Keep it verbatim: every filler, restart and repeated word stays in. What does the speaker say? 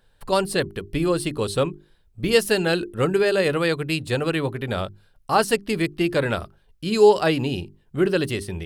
Concept పిఒసి కోసం BSNL రెండువేల ఇరవై ఒకటి జనవరి ఒకటిన ఆసక్తి వ్యక్తీకరణ ఇఒఐ ని విడుదల చేసింది.